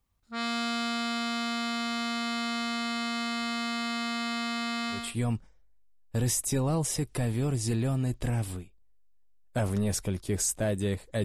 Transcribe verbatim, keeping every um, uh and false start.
Ручьем расстилался ковер зеленой травы, а в нескольких стадиях